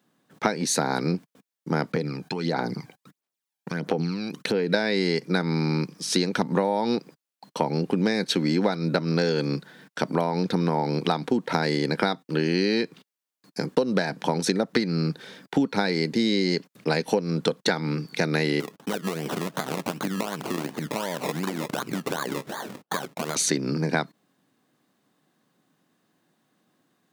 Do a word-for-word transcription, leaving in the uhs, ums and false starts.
ภาคอีสานมาเป็นตัวอย่างผมเคยได้นำเสียงขับร้องของคุณแม่ชวีวรรณดำเนินขับร้องทำนองลำพูดไทยนะครับหรือต้นแบบของศิลปินพูดไทยที่หลายคนจดจำกันในแวดวงศิลปะวัฒนธรรมพื้นบ้านคือคุณพ่อผมนี่หลักที่ปลายจากกาฬสินธุ์นะครับ